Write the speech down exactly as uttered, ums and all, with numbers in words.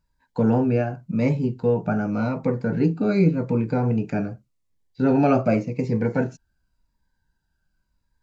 Colombia, México, Panamá, Puerto Rico y República Dominicana. Esos son como los países que siempre participan.